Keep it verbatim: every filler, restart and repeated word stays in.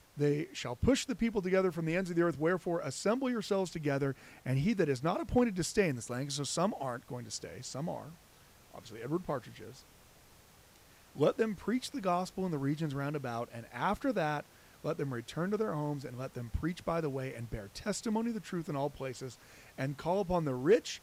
They shall push the people together from the ends of the earth. Wherefore, assemble yourselves together, and he that is not appointed to stay in this land, so some aren't going to stay, some are, obviously Edward Partridge is, let them preach the gospel in the regions round about, and after that, let them return to their homes, and let them preach by the way, and bear testimony of the truth in all places, and call upon the rich